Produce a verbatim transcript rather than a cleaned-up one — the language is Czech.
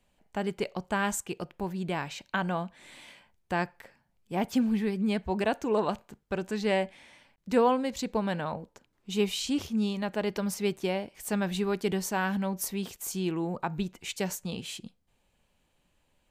tady ty otázky odpovídáš ano, tak já ti můžu jedině pogratulovat, protože dovol mi připomenout, že všichni na tady tom světě chceme v životě dosáhnout svých cílů a být šťastnější.